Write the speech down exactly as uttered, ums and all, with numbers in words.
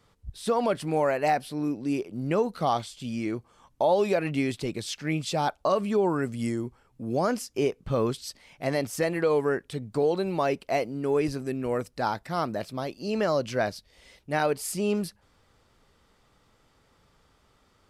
So much more at absolutely no cost to you. All you got to do is take a screenshot of your review once it posts and then send it over to golden mike at noise of the north dot com. That's my email address. Now, it seems